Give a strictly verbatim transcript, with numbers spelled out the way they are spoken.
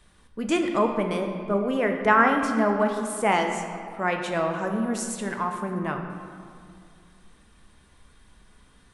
"We didn't open it, but we are dying to know what he says," cried Jo, hugging her sister and offering the note.